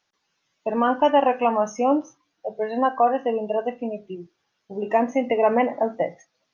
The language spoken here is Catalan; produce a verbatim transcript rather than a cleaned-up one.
Per manca de reclamacions, el present acord esdevindrà definitiu, publicant-se íntegrament el text.